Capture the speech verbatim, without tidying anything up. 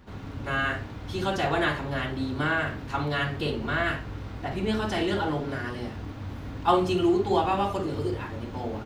นาพี่เข้าใจว่านาทำงานดีมากทำงานเก่งมากแต่พี่ไม่เข้าใจเรื่องอารมณ์นาเลยอะเอาจริงรู้ตัวป่ะว่าคนอื่นเขาอึดอัดในโปรอะ